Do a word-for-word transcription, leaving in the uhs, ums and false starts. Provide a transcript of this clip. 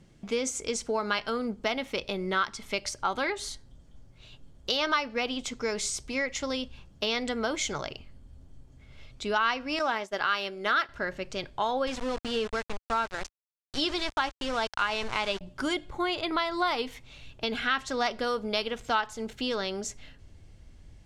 this is for my own benefit and not to fix others? Am I ready to grow spiritually and emotionally? Do I realize that I am not perfect and always will be a work in progress, even if I feel like I am at a good point in my life and have to let go of negative thoughts and feelings